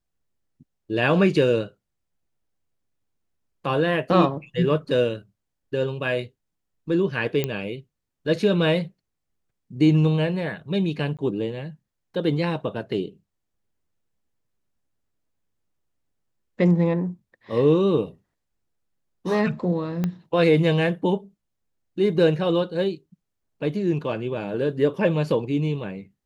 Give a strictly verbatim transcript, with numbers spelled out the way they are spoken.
แล้วไม่เจอตอนแรกอ๋อที่ในรถเจอเดินลงไปไม่รู้หายไปไหนแล้วเชื่อไหมดินตรงนั้นเนี่ยไม่มีการขุดเลยนะก็เป็นหญ้าปกติเป็นอย่างนั้นเออน่ากลัวพอเห็นอย่างนั้นปุ๊บรีบเดินเข้ารถเฮ้ยไปที่อื่นก่อนดีกว่าแล้วเดี๋ยวค่อยมาส่งที่นี่ใหม่